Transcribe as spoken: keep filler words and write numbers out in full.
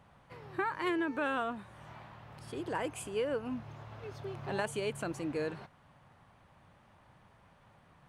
Huh, Annabelle? She likes you. Unless you ate something good.